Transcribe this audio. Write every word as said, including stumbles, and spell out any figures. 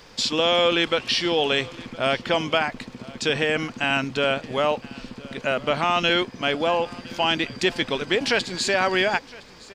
Slowly but surely uh, come back to him, and uh, well, uh, Bahanu may well find it difficult. It'd be interesting to see how he reacts.